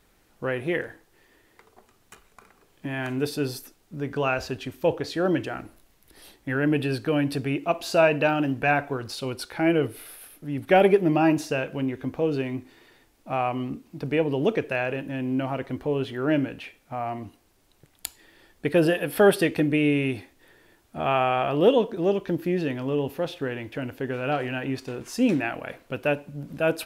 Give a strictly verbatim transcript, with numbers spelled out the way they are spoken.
right here. And this is the glass that you focus your image on. Your image is going to be upside down and backwards, so it's kind of, you've got to get in the mindset when you're composing um, to be able to look at that and, and know how to compose your image. Um, because it, at first it can be uh, a little, a little confusing, a little frustrating trying to figure that out. You're not used to seeing that way, but that that's